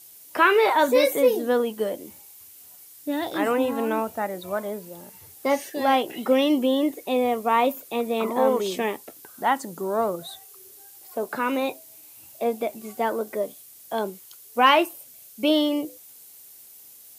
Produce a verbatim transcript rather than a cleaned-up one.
Comment of Sissy. This is really good. That is I don't hard. even know what that is. What is that? That's like green beans and then rice and then um, shrimp. That's gross. So comment if that does that look good? Um, rice, beans,